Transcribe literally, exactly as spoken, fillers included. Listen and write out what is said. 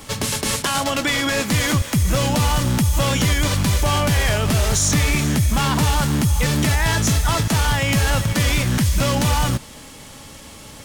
I wanna be with you, the one for you forever. See my heart, it gets on fire. Be the one.